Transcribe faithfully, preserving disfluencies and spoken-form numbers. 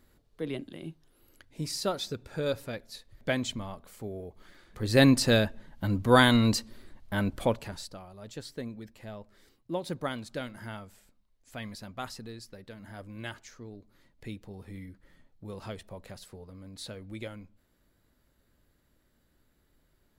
brilliantly. He's such the perfect benchmark for presenter and brand and podcast style. I just think with Kel, lots of brands don't have famous ambassadors. They don't have natural people who will host podcasts for them. And so we go and